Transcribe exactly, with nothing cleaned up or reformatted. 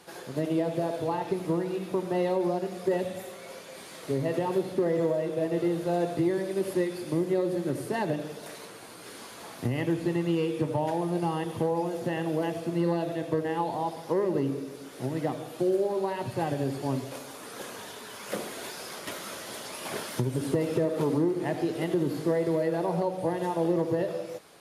And then you have that black and green for Mayo running fifth. They head down the straightaway. Then it is uh, Deering in the sixth, Munoz in the seventh, Anderson in the eight, Duvall in the nine, Coral in the ten, West in the eleven, and Bernal off early. Only got four laps out of this one. Little mistake there for Root at the end of the straightaway. That'll help Brent out a little bit.